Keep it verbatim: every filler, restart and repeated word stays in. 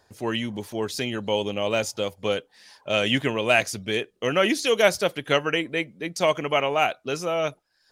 for you before Senior Bowl and all that stuff, but uh, you can relax a bit. Or no, you still got stuff to cover. They they they talking about a lot. Let's uh